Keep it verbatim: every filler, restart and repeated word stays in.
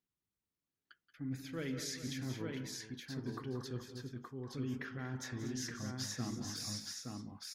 From Thrace he travelled to the court of Polycrates of Samos.